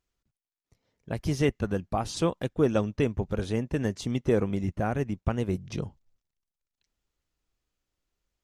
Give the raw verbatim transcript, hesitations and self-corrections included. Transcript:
La chiesetta del Passo è quella un tempo presente nel cimitero militare di Paneveggio.